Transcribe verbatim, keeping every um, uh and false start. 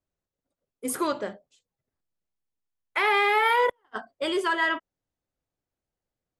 Escuta. Era! Eles olharam